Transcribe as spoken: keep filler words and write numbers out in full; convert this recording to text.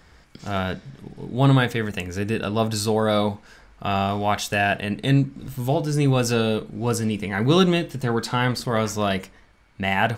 Uh, one of my favorite things. I did. I loved Zorro. Uh, watched that, and and Walt Disney was a was a neat thing. I will admit that there were times where I was like mad